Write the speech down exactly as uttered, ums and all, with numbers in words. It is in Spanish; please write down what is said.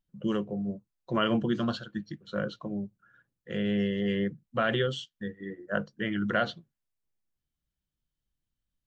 futuro como, como algo un poquito más artístico, ¿sabes? Como eh, varios eh, at- en el brazo.